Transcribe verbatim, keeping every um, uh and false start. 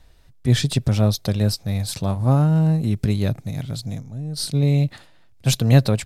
Пишите, пожалуйста, лестные слова и приятные разные мысли, потому что мне это очень